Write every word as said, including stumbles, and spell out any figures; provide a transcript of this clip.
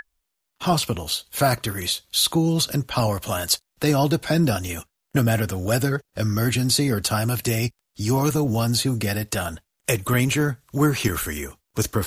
Hospitals, factories, schools, and power plants, they all depend on you. No matter the weather, emergency, or time of day, you're the ones who get it done. At Grainger, we're here for you with professional